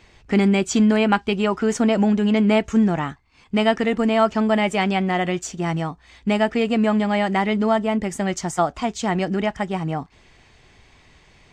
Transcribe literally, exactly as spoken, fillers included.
그는 내 진노의 막대기요 그 손의 몽둥이는 내 분노라. 내가 그를 보내어 경건하지 아니한 나라를 치게 하며 내가 그에게 명령하여 나를 노하게 한 백성을 쳐서 탈취하며 노략하게 하며